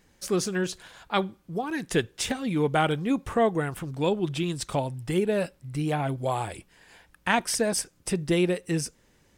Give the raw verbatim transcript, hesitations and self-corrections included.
Listeners, I wanted to tell you about a new program from Global Genes called Data D I Y. Access to data is